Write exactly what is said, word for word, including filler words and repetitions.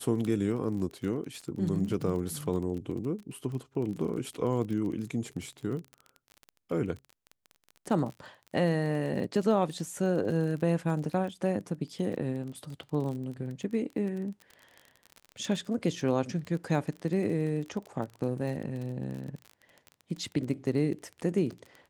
son geliyor, anlatıyor işte Hı bunların hı. cadavlisi falan olduğunu. Mustafa Topaloğlu da işte aa diyor, ilginçmiş diyor. Öyle. Tamam. Ee, cadı avcısı e, beyefendiler de tabii ki e, Mustafa Topaloğlu'nu görünce bir e, şaşkınlık geçiriyorlar. Çünkü kıyafetleri e, çok farklı ve e, hiç bildikleri tipte değil.